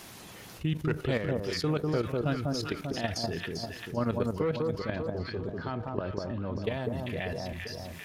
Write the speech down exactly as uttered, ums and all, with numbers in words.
He prepared silicotunstic acid, one of the first examples of the complex inorganic acids.